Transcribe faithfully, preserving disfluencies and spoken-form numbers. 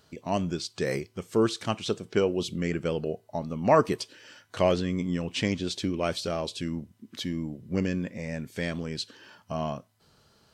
On this day, the first contraceptive pill was made available on the market, causing, you know, changes to lifestyles, to to women and families. Uh,